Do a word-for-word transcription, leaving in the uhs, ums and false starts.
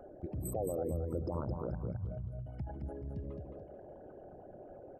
following the diagram.